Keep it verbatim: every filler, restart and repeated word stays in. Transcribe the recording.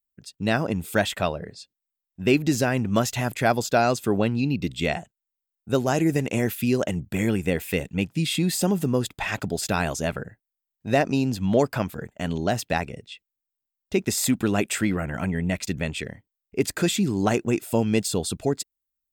now in fresh colors. They've designed must-have travel styles for when you need to jet. The lighter-than-air feel and barely-there fit make these shoes some of the most packable styles ever. That means more comfort and less baggage. Take the super light Tree Runner on your next adventure. Its cushy, lightweight foam midsole supports